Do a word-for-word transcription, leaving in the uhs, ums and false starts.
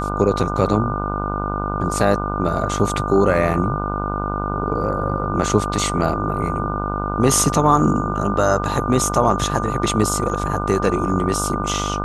في كرة القدم من ساعة ما شفت كورة يعني. وما شفتش ما ما- يعني ميسي طبعا. انا ب- بحب ميسي طبعا، مفيش حد ما بيحبش ميسي، ولا في حد يقدر يقول ان ميسي مش